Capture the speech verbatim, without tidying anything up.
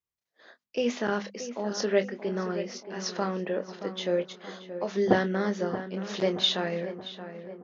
Asaph is also recognized as founder of the Church of Llanasa in Flintshire.